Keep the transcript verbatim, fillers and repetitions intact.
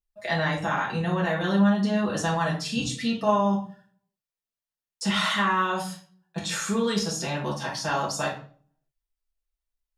And I thought, you know what I really want to do is I want to teach people to have a truly sustainable textile. It's like